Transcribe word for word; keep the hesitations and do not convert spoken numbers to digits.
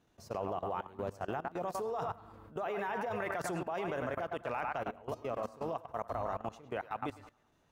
Sallallahu alaihi wasallam, ya Rasulullah, doain aja mereka, sumpahin biar mereka tuh celaka ya Allah. Ya Rasulullah, para para orang musyrik biar habis